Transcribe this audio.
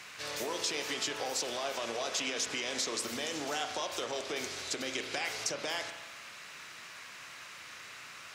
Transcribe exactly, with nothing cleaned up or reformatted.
World Championship also live on Watch E S P N. So as the men wrap up, they're hoping to make it back-to-back